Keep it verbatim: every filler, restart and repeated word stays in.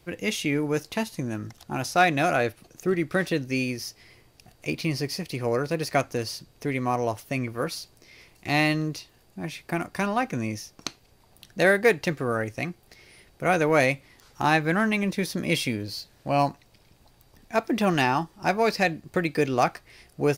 an issue with testing them. On a side note, I've three D printed these eighteen six fifty holders. I just got this three D model off Thingiverse, and I'm actually kind of kind of liking these. They're a good temporary thing, but either way, I've been running into some issues. Well, up until now, I've always had pretty good luck with